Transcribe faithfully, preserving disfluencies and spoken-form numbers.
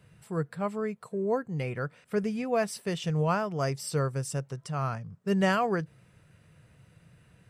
recovery coordinator for the U S Fish and Wildlife Service at the time. The now retired